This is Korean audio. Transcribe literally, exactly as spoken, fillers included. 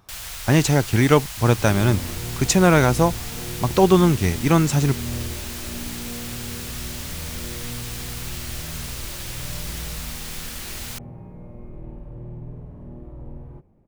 만약에 자기가 개를 잃어버렸다면은 그 채널에 가서 막 떠도는 개, 이런 사진을